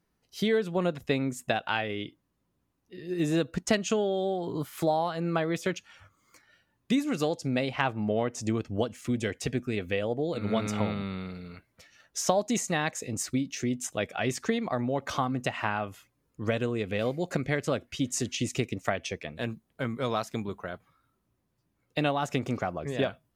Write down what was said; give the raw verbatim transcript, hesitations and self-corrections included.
here's one of the things that I is a potential flaw in my research. These results may have more to do with what foods are typically available in mm. one's home. Salty snacks and sweet treats like ice cream are more common to have readily available compared to like pizza, cheesecake, and fried chicken. And, and Alaskan blue crab. And Alaskan king crab legs, yeah. yeah.